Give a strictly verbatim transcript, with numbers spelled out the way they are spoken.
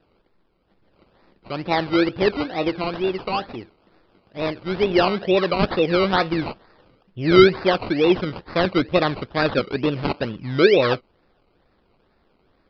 Sometimes you're to pitch him, other times you're to start you. And he's a young quarterback, so he'll have these weird fluctuations. Frankly, put I'm surprised that it didn't happen more.